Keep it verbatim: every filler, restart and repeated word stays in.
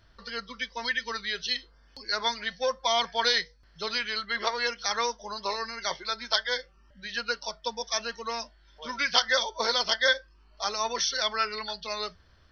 থেকে দুটি কমিটি করে দিয়েছি এবং রিপোর্ট পাওয়ার পরে যদি রেল বিভাগের কারো কোনো ধরনের গাফিলাতি থাকে, নিজেদের কর্তব্য কাজে কোনো ত্রুটি থাকে, অবহেলা থাকে, তাহলে অবশ্যই আমরা রেল মন্ত্রণালয়